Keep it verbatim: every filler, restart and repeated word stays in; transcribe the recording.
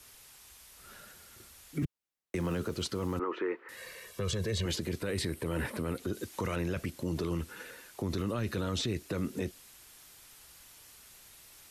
Teemana, joka tuosta varmaan nousee, nousee ensimmäistä kertaa esille tämän, tämän Koranin läpikuuntelun kuuntelun aikana, on se, että, että